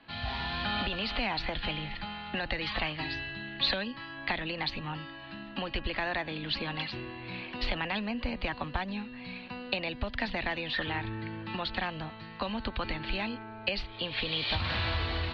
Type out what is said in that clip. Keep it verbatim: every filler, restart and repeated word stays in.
Viniste a ser feliz. No te distraigas. Soy Carolina Simón, multiplicadora de ilusiones. Semanalmente te acompaño en el podcast de Radio Insular, mostrando cómo tu potencial es infinito.